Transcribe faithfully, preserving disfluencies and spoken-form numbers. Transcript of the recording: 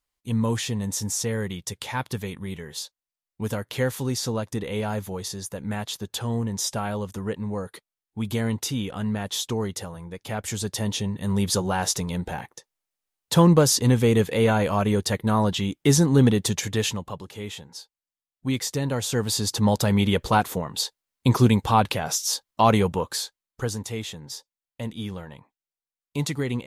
emotion, and sincerity to captivate readers. With our carefully selected A I voices that match the tone and style of the written work, we guarantee unmatched storytelling that captures attention and leaves a lasting impact. ToneBus' innovative A I audio technology isn't limited to traditional publications. We extend our services to multimedia platforms, including podcasts, audiobooks, presentations, and e-learning. Integrating